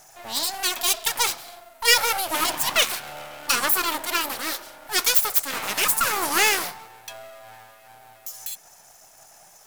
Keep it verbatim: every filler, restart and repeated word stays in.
みんな結局我が身が一番。騙されるくらいなら私たちから話しちゃおうよ。